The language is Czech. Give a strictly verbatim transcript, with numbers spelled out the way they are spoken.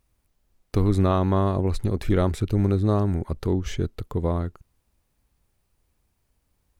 toho známa a vlastně otvírám se tomu neznámu. A to už je taková